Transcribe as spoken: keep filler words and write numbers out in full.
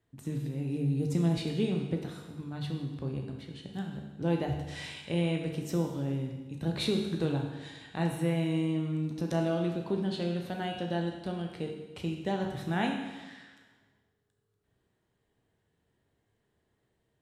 ויוצאים על השירים, בטח משהו מפה יהיה גם שיר שינה, לא יודעת. בקיצור, התרגשות גדולה. אז תודה לאורלי וקוטנר שהיו לפניי, תודה לתומר קידר הטכנאי.